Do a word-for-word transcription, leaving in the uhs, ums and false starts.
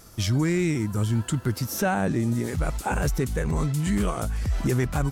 jouer dans une toute petite salle et il me dit « Mais papa, c'était tellement dur, il n'y avait pas